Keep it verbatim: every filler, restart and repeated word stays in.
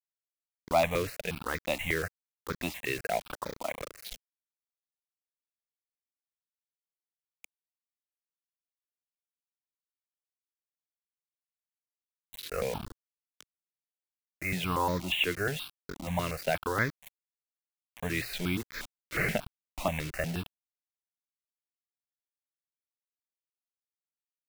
ribose. I didn't write that here, but this is alpha-nickel ribose. So these are all the sugars, the monosaccharides. Pretty sweet, pun intended.